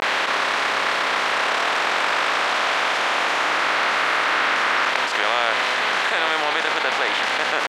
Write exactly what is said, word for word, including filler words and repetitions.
Skvělé, jenom je mohl být takhle teplejší.